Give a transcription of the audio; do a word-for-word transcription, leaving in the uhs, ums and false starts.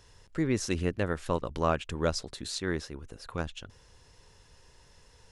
Previously, he had never felt obliged to wrestle too seriously with this question.